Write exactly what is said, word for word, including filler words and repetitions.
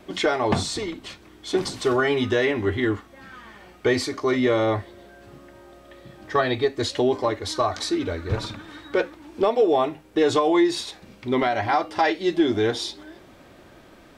Channel seat, since it's a rainy day and we're here basically uh, trying to get this to look like a stock seat, I guess. But number one, there's always, no matter how tight you do this,